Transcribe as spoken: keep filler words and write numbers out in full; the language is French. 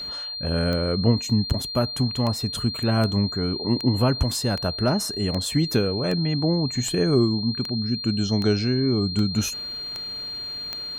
Euh, bon, tu ne penses pas tout le temps à ces trucs-là, donc euh, on, on va le penser à ta place. Et ensuite, euh, ouais, mais bon, tu sais, euh, t'es pas obligé de te désengager euh, de, de